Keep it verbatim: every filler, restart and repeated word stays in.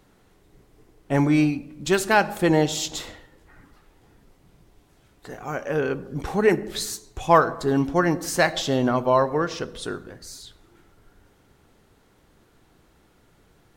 And we just got finished an important part, an important section of our worship service.